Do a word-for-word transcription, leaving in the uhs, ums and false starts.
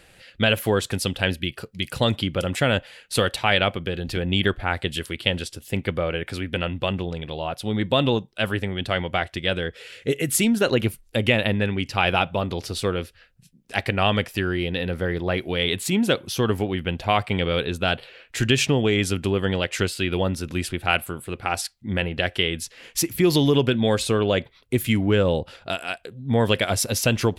metaphors can sometimes be be clunky, but I'm trying to sort of tie it up a bit into a neater package if we can, just to think about it, because we've been unbundling it a lot. So when we bundle everything we've been talking about back together, it, it seems that like if, again, and then we tie that bundle to sort of economic theory in, in a very light way, it seems that sort of what we've been talking about is that traditional ways of delivering electricity, the ones at least we've had for, for the past many decades, it feels a little bit more sort of like, if you will, uh, more of like a, a central